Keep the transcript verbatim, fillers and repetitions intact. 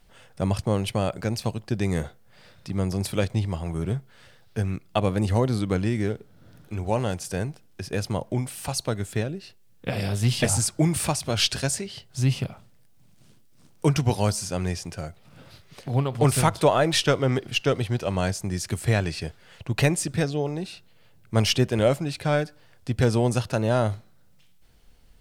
Da macht man manchmal ganz verrückte Dinge, die man sonst vielleicht nicht machen würde. Ähm, aber wenn ich heute so überlege, ein One-Night-Stand ist erstmal unfassbar gefährlich. Ja, ja, sicher. Es ist unfassbar stressig. Sicher. Und du bereust es am nächsten Tag. hundert Prozent. Und Faktor eins stört, mir, stört mich mit am meisten, dieses Gefährliche. Du kennst die Person nicht, man steht in der Öffentlichkeit, die Person sagt dann, ja,